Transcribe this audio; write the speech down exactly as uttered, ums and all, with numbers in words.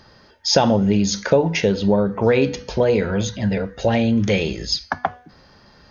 Some of these coaches were great players in their playing days.